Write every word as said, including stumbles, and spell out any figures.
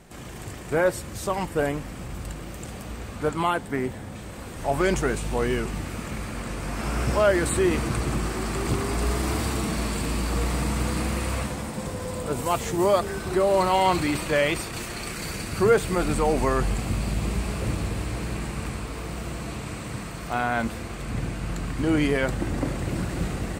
there's something that might be of interest for you. Well, you see, there's much work going on these days. Christmas is over, and New Year